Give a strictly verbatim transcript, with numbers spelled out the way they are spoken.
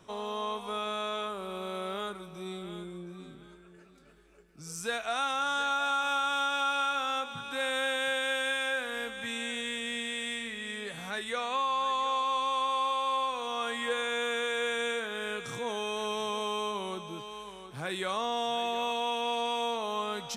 آوردی ز عبد بی حیای خود حیا